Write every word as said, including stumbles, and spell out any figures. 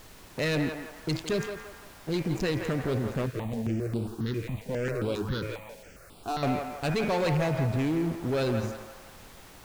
And it's just, you can say Trump wasn't Trump, and he would have made it too far anyway, but um, I think all he had to do was